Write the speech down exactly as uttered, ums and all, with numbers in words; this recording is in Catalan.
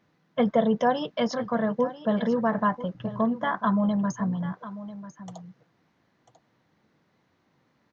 El territori és recorregut pel riu Barbate, que compta amb un embassament.